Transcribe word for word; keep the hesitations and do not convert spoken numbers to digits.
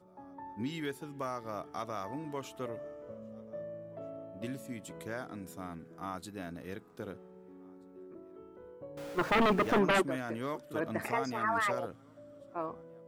Mivesiz bağa azabın boşdur. Dil süýjüke insan ajy däne erikdir. Masalan bütün bazı ýokdur, insan ýalňyşar.